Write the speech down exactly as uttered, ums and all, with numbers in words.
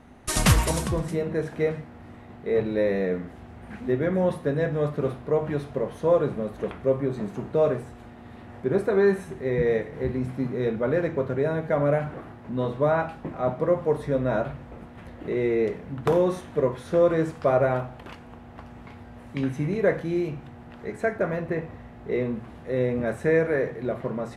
Somos conscientes que el, eh, debemos tener nuestros propios profesores, nuestros propios instructores, pero esta vez eh, el, el Ballet Ecuatoriano de Cámara nos va a proporcionar eh, dos profesores para incidir aquí exactamente en, en hacer eh, la formación